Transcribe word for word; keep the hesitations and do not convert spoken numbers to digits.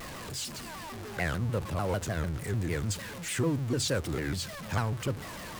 And the Powhatan Indians showed the settlers how to